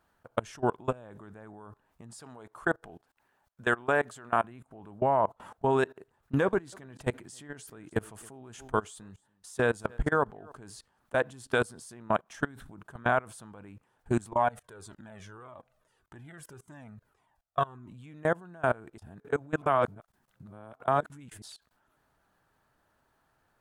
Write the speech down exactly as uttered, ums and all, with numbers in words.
a short leg or they were in some way crippled. Their legs are not equal to walk. Well, it, nobody's going to take it seriously if a foolish person says a parable, because that just doesn't seem like truth would come out of somebody whose life doesn't measure up. But here's the thing. Um, you never know.